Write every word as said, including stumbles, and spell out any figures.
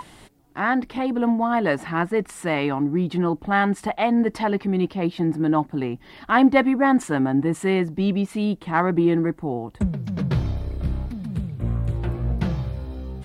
And Cable and Wireless has its say on regional plans to end the telecommunications monopoly. I'm Debbie Ransom and this is B B C Caribbean Report.